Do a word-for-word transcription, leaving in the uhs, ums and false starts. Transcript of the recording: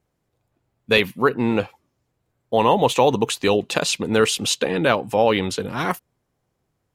they've written on almost all the books of the Old Testament, and there's some standout volumes, and I